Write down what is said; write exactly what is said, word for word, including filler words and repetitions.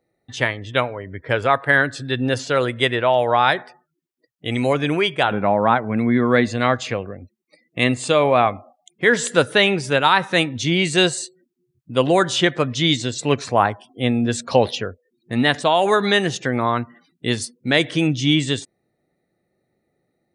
change, don't we? Because our parents didn't necessarily get it all right any more than we got it all right when we were raising our children. And so uh, here's the things that I think Jesus, the Lordship of Jesus looks like in this culture. And that's all we're ministering on, is making Jesus